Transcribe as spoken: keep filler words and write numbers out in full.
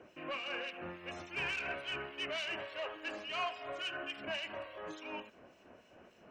Es flirrt in die Welt, es jauchzt in die Knecht, so